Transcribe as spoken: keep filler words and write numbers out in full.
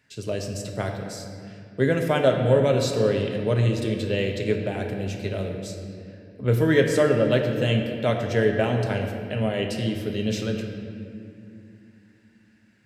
which is licensed to practice. We're going to find out more about his story and what he's doing today to give back and educate others. Before we get started, I'd like to thank Doctor Jerry Ballantyne of N Y I T for the initial intro.